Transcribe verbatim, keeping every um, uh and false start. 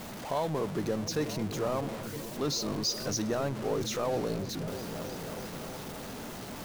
Palmer began taking drum lessons as a young boy, traveling to